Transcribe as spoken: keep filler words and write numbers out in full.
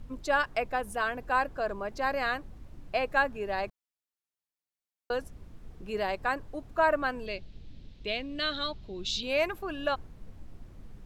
आमच्या एका जाणकार कर्मचाऱ्यान एका गिरायकाक गिरायकान उपकार मानले तेन्ना हांव खोशयेन फुल्लों.